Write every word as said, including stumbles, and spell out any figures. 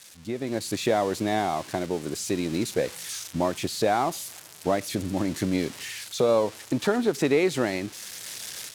Giving us the showers now, kind of over the city in the East Bay, marches south right through the morning commute. So in terms of today's rain,